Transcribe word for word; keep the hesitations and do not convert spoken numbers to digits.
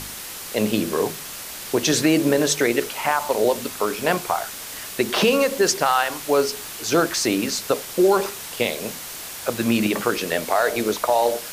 in Hebrew, which is the administrative capital of the Persian Empire. The king at this time was Xerxes, the fourth king of the Medo-Persian Empire. He was called